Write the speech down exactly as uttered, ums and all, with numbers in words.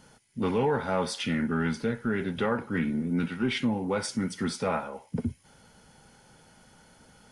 The Lower House chamber is decorated dark green in the traditional Westminster style.